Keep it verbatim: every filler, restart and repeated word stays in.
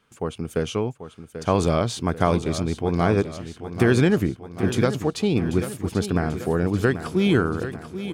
enforcement official, enforcement official tells us, my colleague Jason Leopold and I, that there's an interview in two thousand fourteen with, with Mister Manafort, and it was very clear